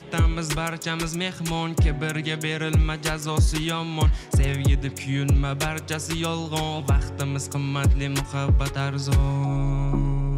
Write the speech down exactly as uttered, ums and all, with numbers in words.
Biz barchamiz mehmon, kibrga berilma, jazosi yomon. Sevgi deb kuyunma, barchasi yolg'on. Vaqtimiz qimmatli, muhabbat arzon.